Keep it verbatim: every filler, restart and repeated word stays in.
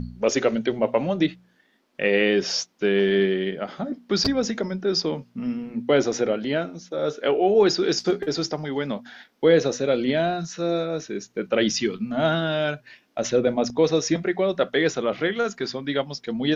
básicamente un mapamundi. Este, ajá, pues sí, básicamente eso. Mm, puedes hacer alianzas. eh, Oh, eso, eso, eso está muy bueno. Puedes hacer alianzas, este, traicionar, hacer demás cosas, siempre y cuando te apegues a las reglas que son, digamos que muy